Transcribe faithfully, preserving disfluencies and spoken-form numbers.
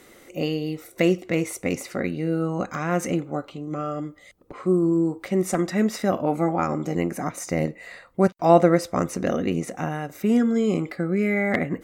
a faith-based space for you as a working mom who can sometimes feel overwhelmed and exhausted with all the responsibilities of family and career and